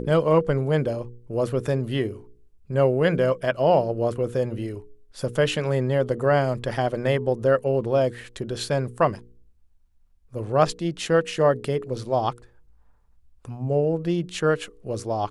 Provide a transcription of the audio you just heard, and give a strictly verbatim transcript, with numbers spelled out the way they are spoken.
No open window was within view. No window at all was within view, sufficiently near the ground to have enabled their old legs to descend from it. The rusty churchyard gate was locked. The moldy church was locked.